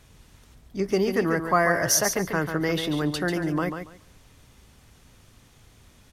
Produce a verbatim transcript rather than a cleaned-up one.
You can even require a second confirmation when turning the mic.